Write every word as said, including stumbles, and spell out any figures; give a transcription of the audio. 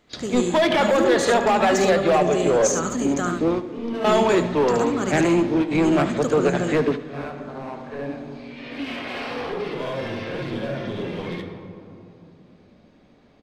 que foi que aconteceu com a galinha de ovos de ouro? Não, Heitor. Ela engoliu uma fotografia do...